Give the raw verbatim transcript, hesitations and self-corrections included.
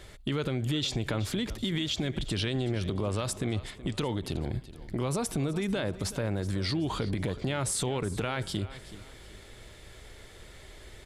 И в этом вечный конфликт и вечное притяжение между глазастыми и трогательными. Глазастым надоедает постоянная движуха, беготня, ссоры, драки.